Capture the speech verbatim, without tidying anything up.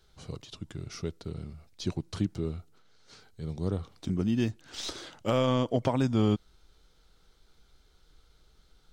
faire un petit truc euh, chouette, euh, petit road trip. Euh, et donc voilà. C'est une bonne idée. Euh, on parlait de